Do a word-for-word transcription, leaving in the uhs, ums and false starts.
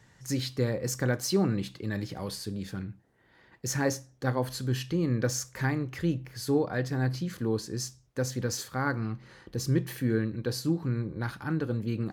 sich der Eskalation nicht innerlich auszuliefern. Es heißt, darauf zu bestehen, dass kein Krieg so alternativlos ist, dass wir das Fragen, das Mitfühlen und das Suchen nach anderen Wegen